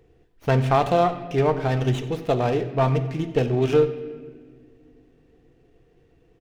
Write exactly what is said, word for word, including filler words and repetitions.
Sein Vater Georg Heinrich Osterley war Mitglied der Loge